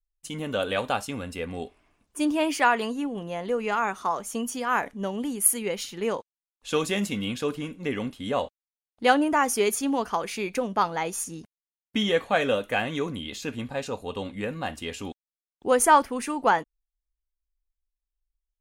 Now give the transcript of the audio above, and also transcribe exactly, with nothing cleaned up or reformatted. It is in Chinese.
今天的辽大新闻节目，今天是二零一五年六月二号，星期二，农历四月十六。首先，请您收听内容提要。辽宁大学期末考试重磅来袭，毕业快乐，感恩有你视频拍摄活动圆满结束。我校图书馆